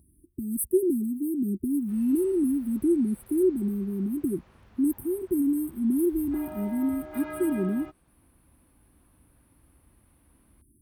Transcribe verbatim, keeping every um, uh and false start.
પાસ્કી મેળવવા માટે વર્ણનને વધુ મુશ્કેલ બનાવવા માટે લખાણ પહેલા ઉમેરવામાં આવેલા અક્ષરોને